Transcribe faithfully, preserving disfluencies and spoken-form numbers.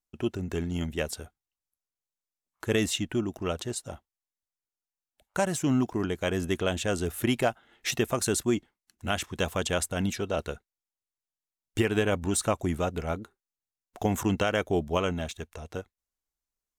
putut întâlni în viață. Crezi și tu lucrul acesta? Care sunt lucrurile care îți declanșează frica și te fac să spui, n-aș putea face asta niciodată? Pierderea bruscă a cuiva drag? Confruntarea cu o boală neașteptată?